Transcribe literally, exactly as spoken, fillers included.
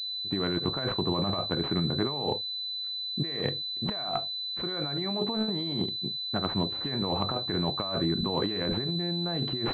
言われると返す言葉なかったりするんだけど、で、じゃあ、それは何をもとに、なんかその危険度を測ってるのかでいうと、いやいや、前例ないケース